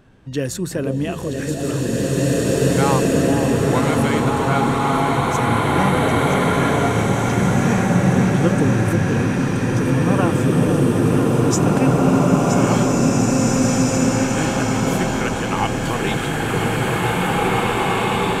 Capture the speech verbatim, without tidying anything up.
جاسوسا لم يأخذ حذره. نعم، وما فائدة هذا؟ نطلقه الفكرة ثم نرى خطة نستقر. فكرة عبقرية.